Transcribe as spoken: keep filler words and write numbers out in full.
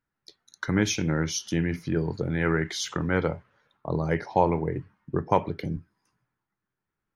Commissioners Jimmy Field and Eric Skrmetta are like Holloway, Republican.